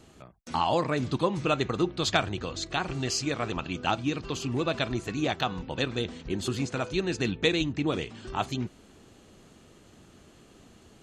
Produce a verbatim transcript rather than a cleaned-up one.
Ahorra en tu compra de productos cárnicos. Carnes Sierra de Madrid ha abierto su nueva carnicería Campo Verde en sus instalaciones del P veintinueve a cinco...